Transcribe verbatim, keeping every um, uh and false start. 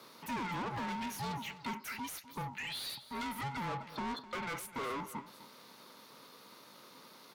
Dehors, dans la maison du Patrice Probuche, maison de la pierre Anastase.